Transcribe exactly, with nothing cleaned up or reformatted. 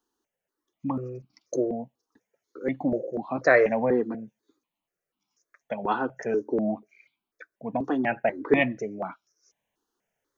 มึงกูเอ้ยกูกูเข้าใจนะเว้ยมันแต่ว่าคือกูกูต้องไปงานแต่งเพื่อนจริงว่ะ